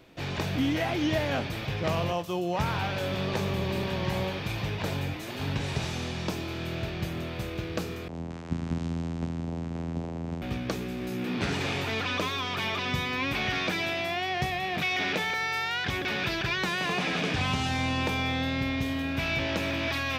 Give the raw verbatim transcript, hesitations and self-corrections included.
Yeah, yeah, Call of the Wild.